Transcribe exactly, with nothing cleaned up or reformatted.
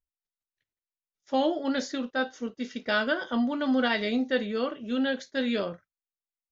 Fou una ciutat fortificada amb una muralla interior i una exterior.